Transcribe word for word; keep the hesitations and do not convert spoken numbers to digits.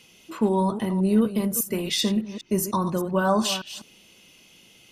Pool and new end station is on the Welsh